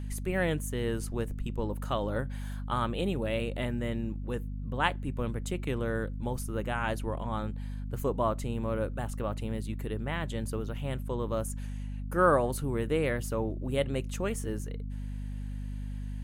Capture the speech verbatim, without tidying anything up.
experiences with people of color um, anyway, and then with black people in particular, most of the guys were on the football team or the basketball team, as you could imagine, so it was a handful of us girls who were there, so we had to make choices.